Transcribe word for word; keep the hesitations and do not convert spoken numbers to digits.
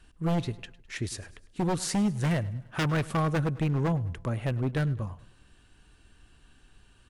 "Read it," she said. "You will see then how my father had been wronged by Henry Dunbar."